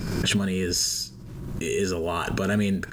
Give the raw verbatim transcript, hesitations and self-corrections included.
much money is is a lot. But I mean,